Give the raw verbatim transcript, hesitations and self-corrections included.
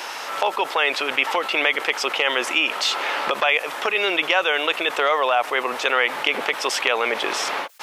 Focal planes would be fourteen megapixel cameras each, but by putting them together and looking at their overlap, we're able to generate gigapixel scale images.